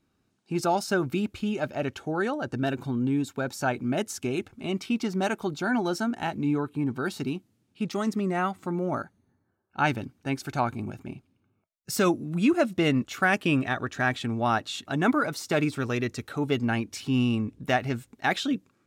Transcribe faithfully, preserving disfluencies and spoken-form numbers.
He's also V P of Editorial at the medical news website Medscape and teaches medical journalism at New York University. He joins me now for more. Ivan, thanks for talking with me. So you have been tracking at Retraction Watch a number of studies related to covid nineteen that have actually